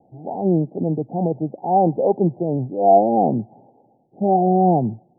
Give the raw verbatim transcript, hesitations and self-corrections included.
longing for them to come with his arms open, saying, here I am, here I am.